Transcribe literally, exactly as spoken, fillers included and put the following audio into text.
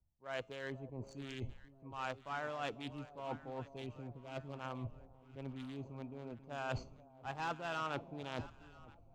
right there, as you can see, my Firelight B T twelve pole station, because that's what I'm going to be using when doing the test. I have that on a P N S